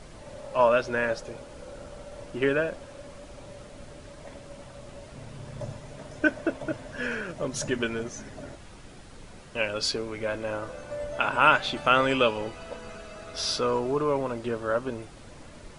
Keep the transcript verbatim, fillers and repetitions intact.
Oh, that's nasty. You hear that? I'm skipping this. Alright, let's see what we got now. Aha, she finally leveled. So, what do I want to give her? I've been